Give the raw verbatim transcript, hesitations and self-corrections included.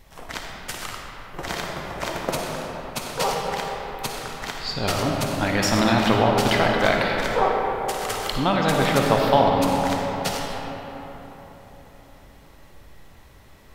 So, I guess I'm gonna have to walk the track back. I'm not exactly sure if I'll fall.